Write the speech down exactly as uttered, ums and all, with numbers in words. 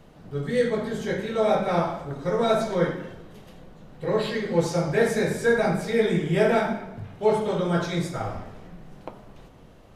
Do dvije i po tisuće kilovata u Hrvatskoj troši osamdeset sedam zarez jedan posto domaćinstava.